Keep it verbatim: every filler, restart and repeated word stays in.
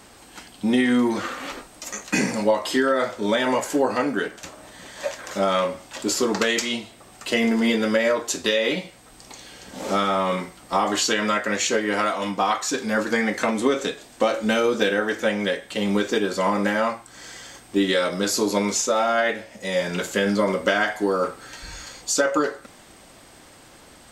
new Walkera Llama four hundred. Um, this little baby came to me in the mail today. Um, obviously I'm not going to show you how to unbox it and everything that comes with it, but know that everything that came with it is on now. The uh, missiles on the side and the fins on the back were separate.